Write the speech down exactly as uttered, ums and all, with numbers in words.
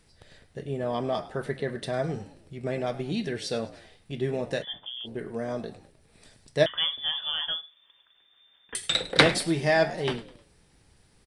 But, you know, I'm not perfect every time, and you may not be either, so you do want that a little bit rounded. That Next we have a